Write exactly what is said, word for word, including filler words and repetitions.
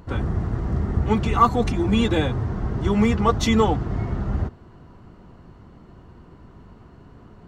उनकी आंखों की उम्मीद है, ये उम्मीद मत छीनो।